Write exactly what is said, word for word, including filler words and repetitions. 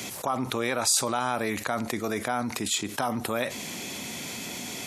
Quanto era solare il Cantico dei Cantici, tanto è